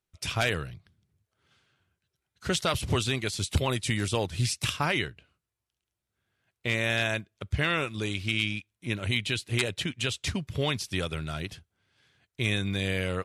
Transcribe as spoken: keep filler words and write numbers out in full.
tiring. Kristaps Porzingis is twenty-two years old. He's tired. And apparently he, you know, he just he had two just two points the other night in their